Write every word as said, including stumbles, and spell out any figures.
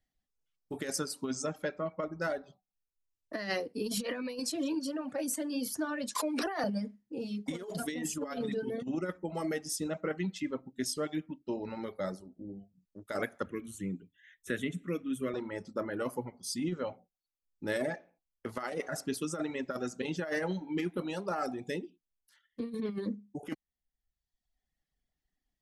porque essas coisas afetam a qualidade. É, e geralmente a gente não pensa nisso na hora de comprar, né? E, e eu tá vejo a agricultura, né, como uma medicina preventiva, porque se o agricultor, no meu caso, o, o cara que está produzindo, se a gente produz o alimento da melhor forma possível, né, vai, as pessoas alimentadas bem já é um meio caminho andado, entende? Uhum. Porque